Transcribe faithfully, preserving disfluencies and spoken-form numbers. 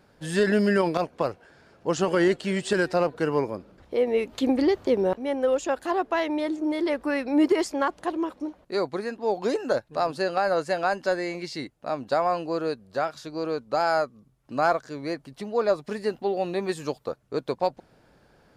жүз элүү миллион калк бар. Ошого эки үч эле талапкер болгон. Эми ким билет эми? Мен ошо карапайым элдин эле мүдөсүн аткармакмын. Эё, президент болуу кыйын да. Там сен кайда, сен канча деген киши, там жаман көрөт, жакшы көрөт, да наркы берки. Тем более президент болгондун эмеси жок да. Өтө